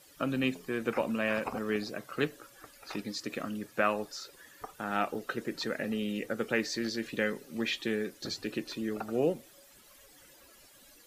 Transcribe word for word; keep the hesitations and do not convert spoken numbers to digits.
underneath the, the bottom layer there is a clip, so you can stick it on your belt uh, or clip it to any other places if you don't wish to, to stick it to your wall.